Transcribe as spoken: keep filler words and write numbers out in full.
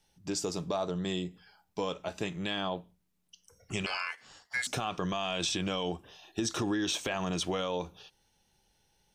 this doesn't bother me. But I think now, you know, he's compromised, you know, his career's failing as well.